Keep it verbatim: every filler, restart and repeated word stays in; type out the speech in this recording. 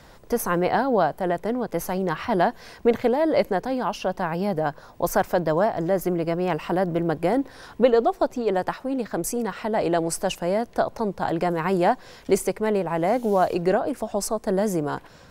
تسعمائة وثلاثة وتسعين حالة من خلال اثنتي عشرة عيادة، وصرف الدواء اللازم لجميع الحالات بالمجان، بالإضافة إلى تحويل خمسين حالة إلى مستشفيات طنطا الجامعية لاستكمال العلاج وإجراء الفحوصات اللازمة.